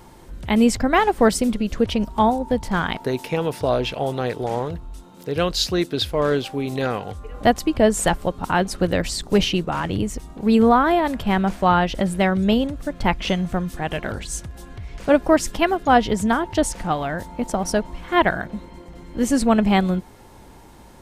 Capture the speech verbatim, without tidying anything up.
And these chromatophores seem to be twitching all the time. They camouflage all night long. They don't sleep as far as we know. That's because cephalopods, with their squishy bodies, rely on camouflage as their main protection from predators. But of course, camouflage is not just color, it's also pattern. This is one of Hanlon's